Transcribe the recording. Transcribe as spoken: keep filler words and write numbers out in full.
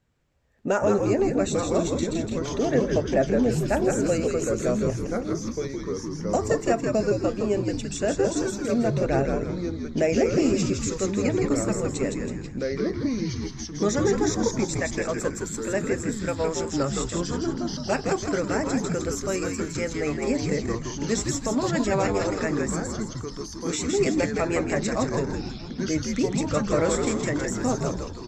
Ma on wiele właściwości, dzięki którym poprawimy stan swojego zdrowia. Ocet jabłkowy powinien być przede wszystkim naturalny. Najlepiej, jeśli przygotujemy go samodzielnie. Możemy też kupić taki ocet w sklepie ze zdrową żywnością. Warto wprowadzić go do swojej codziennej diety, gdyż wspomoże działanie organizmu. Musimy jednak pamiętać o tym, by pić go po rozcieńczeniu z wodą.